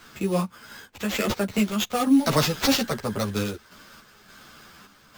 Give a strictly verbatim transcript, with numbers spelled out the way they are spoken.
piło w czasie ostatniego sztormu. A właśnie co się tak naprawdę